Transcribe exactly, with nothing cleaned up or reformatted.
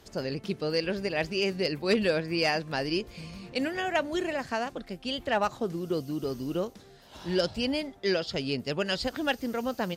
Todo el equipo de los de las diez del Buenos Días Madrid, en una hora muy relajada, porque aquí el trabajo duro, duro, duro lo tienen los oyentes. Bueno, Sergio Martín Romo también